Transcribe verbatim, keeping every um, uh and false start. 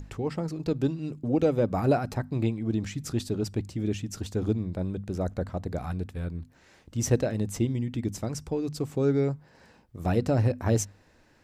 Torchance unterbinden oder verbale Attacken gegenüber dem Schiedsrichter respektive der Schiedsrichterin dann mit besagter Karte geahndet werden. Dies hätte eine zehnminütige Zwangspause zur Folge. Weiter he- heißt